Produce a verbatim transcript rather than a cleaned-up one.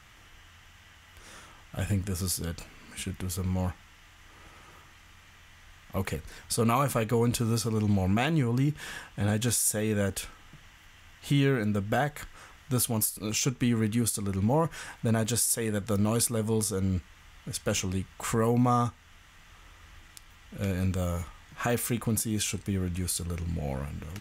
I think this is it. We should do some more. Okay, so now if I go into this a little more manually, and I just say that here in the back, this one should be reduced a little more, then I just say that the noise levels, and especially chroma uh, in the high frequencies, should be reduced a little more, and